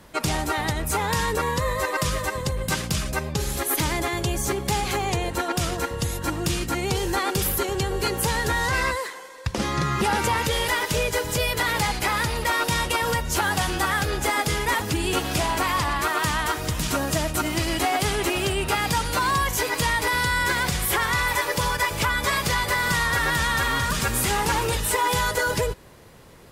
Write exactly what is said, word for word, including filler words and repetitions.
사랑에 실패해도 우리들만 있으면 괜찮아. 여자들아 기죽지 마라. 당당하게 외쳐라. 남자들아 비켜라. 여자들의 의리가 더 멋있잖아. 사랑보다 강하잖아. 사랑에 차여도